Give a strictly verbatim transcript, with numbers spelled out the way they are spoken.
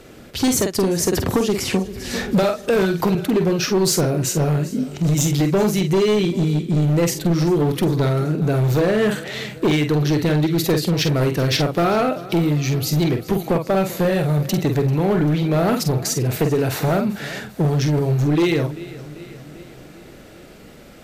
Cette, cette projection bah, euh, comme toutes les bonnes choses, ça, ça, les, les bonnes idées, ils, ils naissent toujours autour d'un, d'un verre. Et donc j'étais en dégustation chez Marie-Thérèse Chapa et je me suis dit, mais pourquoi pas faire un petit événement le huit mars, donc c'est la fête de la femme, où je, on voulait...